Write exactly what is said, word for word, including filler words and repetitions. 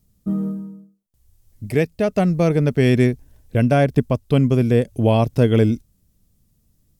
Greta തൺബർഗ് എന്ന പേര് രണ്ടായിരത്തി പത്തൊൻപതിലെ വാർത്തകളിൽ